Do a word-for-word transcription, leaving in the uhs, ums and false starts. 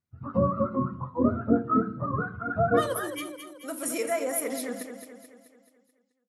Não fazia ideia, a sério, juro.